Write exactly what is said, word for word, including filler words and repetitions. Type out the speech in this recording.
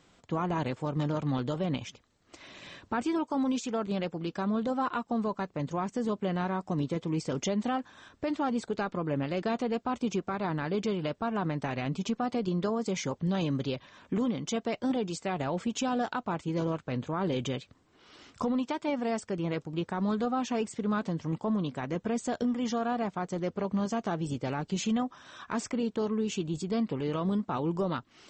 actuala reformelor moldovenești. Partidul Comuniștilor din Republica Moldova a convocat pentru astăzi o plenară a Comitetului său central pentru a discuta probleme legate de participarea în alegerile parlamentare anticipate din douăzeci și opt noiembrie. Luni începe înregistrarea oficială a partidelor pentru alegeri. Comunitatea evreiască din Republica Moldova și-a exprimat într-un comunicat de presă îngrijorarea față de prognozata vizită la Chișinău a scriitorului și dizidentului român Paul Goma.